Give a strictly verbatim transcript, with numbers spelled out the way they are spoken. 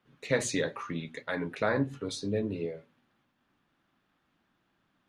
Cassia Creek, einem kleinen Fluss in der Nähe.